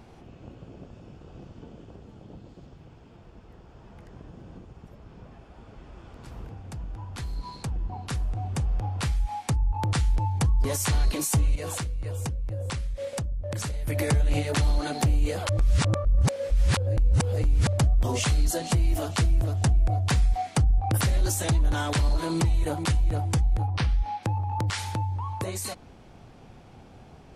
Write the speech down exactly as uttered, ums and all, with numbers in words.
Yes, I can see you, 'cause every girl here wanna be you. Oh, she's a diva, I feel the same and I wanna meet her. They say